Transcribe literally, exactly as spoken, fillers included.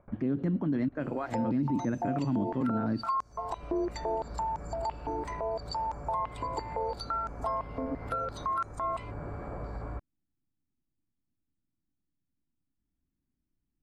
En aquellos tiempos cuando había carruajes, no había ni siquiera carros a motor, nada de eso.